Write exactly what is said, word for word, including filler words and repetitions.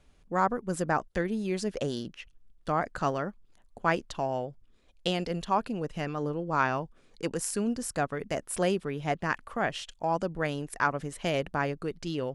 Robert was about thirty years of age, dark color, quite tall, and in talking with him a little while, it was soon discovered that slavery had not crushed all the brains out of his head by a good deal,